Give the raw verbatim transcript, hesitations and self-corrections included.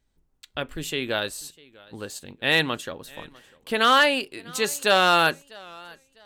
I appreciate you guys listening. And Montreal was fun. Can I just, uh...